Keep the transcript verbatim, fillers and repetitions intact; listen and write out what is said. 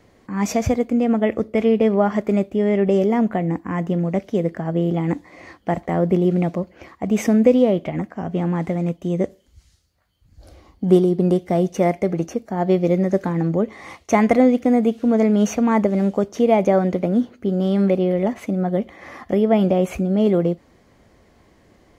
ആശാശരത്തിൻ്റെ മകൾ ഉത്തരയുടെ വിവാഹത്തിനെത്തിയവരുടെ എല്ലാം കണ്ണ് ആദ്യം മുടക്കിയത് കാവ്യയിലാണ്. ഭർത്താവ് ദിലീപിനൊപ്പം അതിസുന്ദരിയായിട്ടാണ് കാവ്യ മാധവൻ എത്തിയത്. ദിലീപിൻ്റെ കൈ ചേർത്ത് പിടിച്ച് കാവ്യ വരുന്നത് കാണുമ്പോൾ ചന്ദ്രനുദിക്കുന്ന ദിക്കു മുതൽ മീശമാധവനും കൊച്ചി രാജാവും തുടങ്ങി പിന്നെയും വരെയുള്ള സിനിമകൾ റീവൈൻഡായി സിനിമയിലൂടെ